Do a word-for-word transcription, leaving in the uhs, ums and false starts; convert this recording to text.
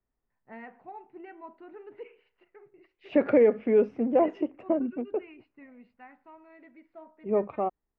Ee, komple motorunu değiştirmişler. Şaka yapıyorsun gerçekten mi? Motorunu değiştirmişler. Sonra öyle bir sohbet Yok eder.